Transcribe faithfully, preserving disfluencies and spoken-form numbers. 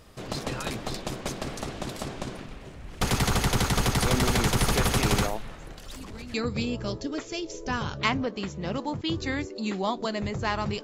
He's behind us. One minute fifteen, y'all. Bring your vehicle to a safe stop. And with these notable features, you won't want to miss out on the